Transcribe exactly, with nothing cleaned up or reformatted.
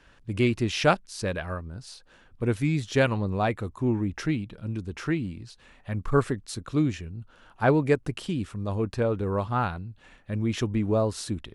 "The gate is shut," said Aramis, "but if these gentlemen like a cool retreat under the trees and perfect seclusion, I will get the key from the Hôtel de Rohan, and we shall be well suited."